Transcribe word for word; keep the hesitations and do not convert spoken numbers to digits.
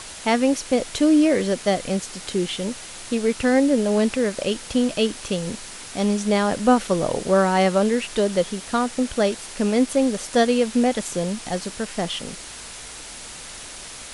Having spent two years at that institution, he returned in the winter of eighteen eighteen, and is now at Buffalo, where I have understood that he contemplates commencing the study of medicine as a profession.